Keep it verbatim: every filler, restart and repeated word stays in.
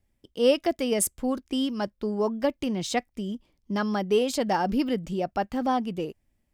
ಏಕತೆಯ ಸ್ಫೂರ್ತಿ ಮತ್ತು ಒಗ್ಗಟ್ಟಿನ ಶಕ್ತಿ ನಮ್ಮ ದೇಶದ ಅಭಿವೃದ್ಧಿಯ ಪಥವಾಗಿದೆ.